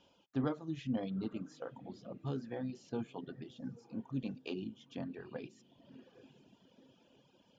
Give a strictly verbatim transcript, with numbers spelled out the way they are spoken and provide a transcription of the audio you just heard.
The revolutionary knitting circles opposed various social divisions, including age, gender, race.